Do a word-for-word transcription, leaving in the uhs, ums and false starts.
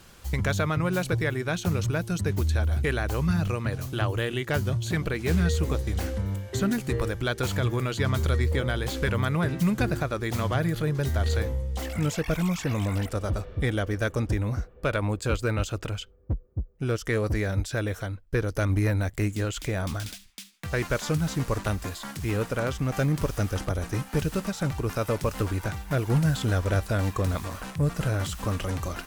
En Casa Manuel la especialidad son los platos de cuchara. El aroma a romero, laurel y caldo siempre llena su cocina. Son el tipo de platos que algunos llaman tradicionales, pero Manuel nunca ha dejado de innovar y reinventarse. Nos separamos en un momento dado, y la vida continúa, para muchos de nosotros. Los que odian se alejan, pero también aquellos que aman. Hay personas importantes y otras no tan importantes para ti, pero todas han cruzado por tu vida. Algunas la abrazan con amor, otras con rencor.